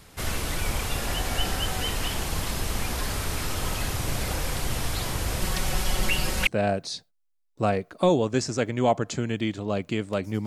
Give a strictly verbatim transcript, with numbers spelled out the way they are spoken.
That like, oh, well, this is like a new opportunity to like give like new